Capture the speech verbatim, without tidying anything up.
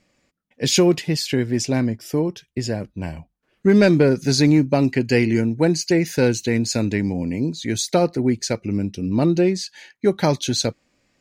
A Short History of Islamic Thought is out now. Remember, there's a new Bunker daily on Wednesday, Thursday and Sunday mornings, your Start the Week supplement on Mondays, your Culture supplement